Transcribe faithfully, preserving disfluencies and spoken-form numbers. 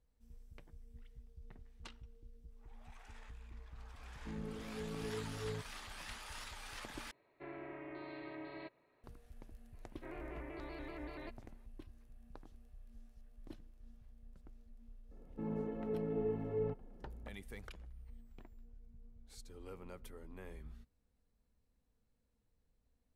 Anything? Still living up to her name.